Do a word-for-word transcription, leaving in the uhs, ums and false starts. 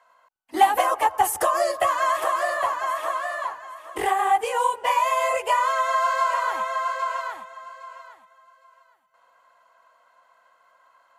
La veu que t'escolta, Ràdio Berga.